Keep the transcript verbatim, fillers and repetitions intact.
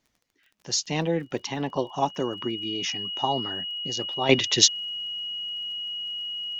The standard botanical author abbreviation Palmer is applied to